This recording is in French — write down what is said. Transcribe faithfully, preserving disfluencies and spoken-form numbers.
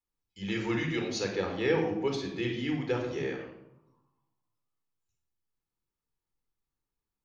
Il évolue durant sa carrière au poste d'ailier ou d'arrière.